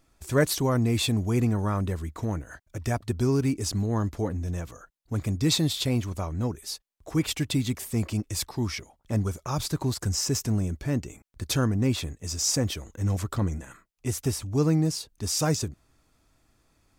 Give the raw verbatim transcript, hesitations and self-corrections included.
threats to our nation waiting around every corner, adaptability is more important than ever. When conditions change without notice, quick strategic thinking is crucial. And with obstacles consistently impending, determination is essential in overcoming them. It's this willingness, decisive...